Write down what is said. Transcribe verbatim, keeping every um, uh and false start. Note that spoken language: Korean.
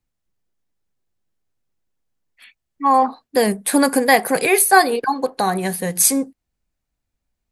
어, 네. 저는 근데 그런 일산 이런 것도 아니었어요. 진,